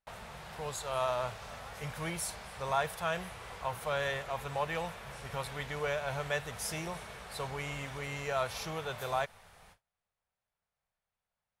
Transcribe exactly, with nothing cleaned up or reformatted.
Of course, uh, increase the lifetime of, a, of the module because we do a, a hermetic seal, so we, we are sure that the life